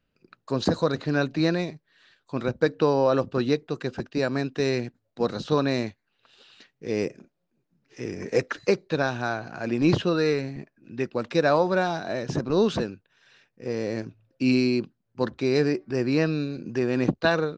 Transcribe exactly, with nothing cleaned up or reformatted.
Consejo Regional tiene con respecto a los proyectos que efectivamente, por razones eh, eh, ex, extras a, al inicio de, de cualquier obra, eh, se producen. Eh, y porque es de, de bien, de bienestar